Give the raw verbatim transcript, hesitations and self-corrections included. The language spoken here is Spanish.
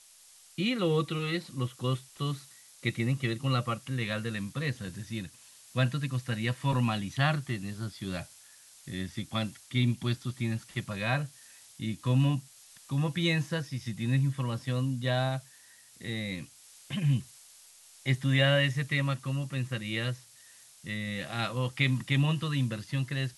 Y lo otro es los costos que tienen que ver con la parte legal de la empresa, es decir, cuánto te costaría formalizarte en esa ciudad, es decir, cuán- qué impuestos tienes que pagar y cómo, cómo piensas y si tienes información ya eh, estudiada de ese tema, cómo pensarías eh, ah, o qué, qué monto de inversión crees